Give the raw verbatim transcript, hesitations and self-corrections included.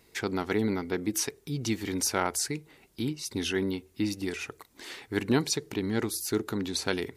одновременно добиться и дифференциации, и снижения издержек. Вернемся к примеру с цирком Дю Солей.